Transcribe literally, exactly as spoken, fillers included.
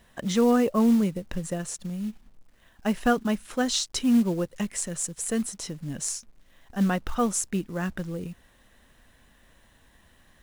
Joy only that possessed me. I felt my flesh tingle with excess of sensitiveness, and my pulse beat rapidly.